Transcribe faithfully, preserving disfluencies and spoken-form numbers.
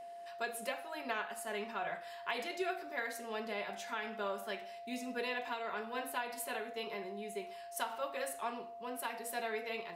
but it's definitely not a setting powder. I did do a comparison one day of trying both, like using banana powder on one side to set everything and then using soft focus on one side to set everything, and